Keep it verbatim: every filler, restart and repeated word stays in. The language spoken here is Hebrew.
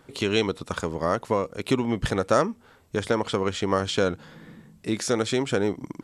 מכירים את אותה חברה, כבר, כאילו מבחינתם, יש להם עכשיו רשימה של איקס אנשים שאני